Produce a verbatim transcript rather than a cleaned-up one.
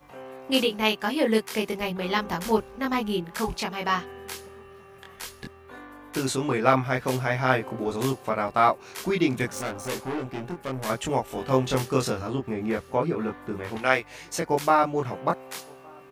Nghị định này có hiệu lực kể từ ngày mười lăm tháng một năm hai nghìn không trăm hai mươi ba. Từ số mười lăm trên hai nghìn không trăm hai mươi hai của Bộ Giáo dục và Đào tạo quy định việc giảng dạy khối lượng kiến thức văn hóa trung học phổ thông trong cơ sở giáo dục nghề nghiệp có hiệu lực từ ngày hôm nay sẽ có ba môn học bắt